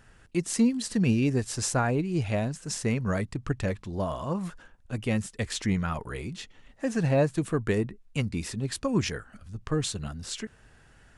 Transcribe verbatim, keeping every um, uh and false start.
It seems to me that society has the same right to protect love against extreme outrage as it has to forbid indecent exposure of the person on the street.